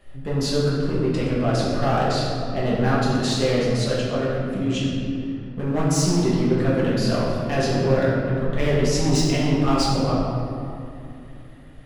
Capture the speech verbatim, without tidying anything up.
had been so completely taken by surprise, and had mounted the stairs in such utter confusion. When once seated, he recovered himself, as it were, and prepared to seize any possible opportunity.